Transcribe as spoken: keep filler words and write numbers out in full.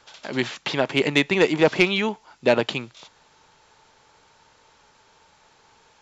with peanut pay, and they think that if they're paying you, they're the king.